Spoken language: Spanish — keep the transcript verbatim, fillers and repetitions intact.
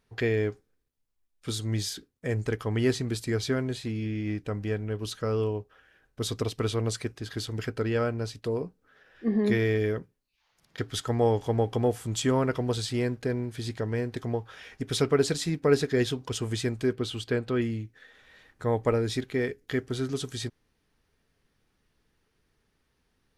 que pues mis, entre comillas, investigaciones y también he buscado pues otras personas que, te- que son vegetarianas y todo, Ujú. que, que pues cómo, cómo, cómo funciona, cómo se sienten físicamente, cómo, y pues al parecer sí parece que hay su- pues, suficiente pues sustento y como para decir que, que pues es lo suficiente